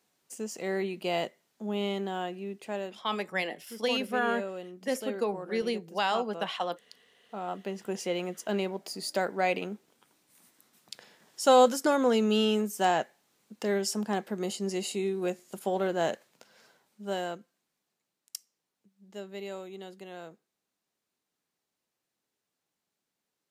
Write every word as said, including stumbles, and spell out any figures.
It's this error you get when uh, you try to pomegranate flavor. And this would go really well with the jalapeno. Uh, basically stating it's unable to start writing. So this normally means that there's some kind of permissions issue with the folder that the the video, you know, is gonna